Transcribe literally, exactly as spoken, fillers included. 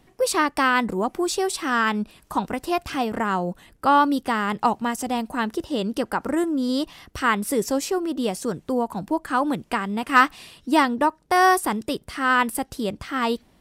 วิชาการหรือว่าผู้เชี่ยวชาญของประเทศไทยเราก็มีการออกมาแสดงความคิดเห็นเกี่ยวกับเรื่องนี้ผ่านสื่อโซเชียลมีเดียส่วนตัวของพวกเขาเหมือนกันนะคะอย่างดร.สันติธานเสถียรไทย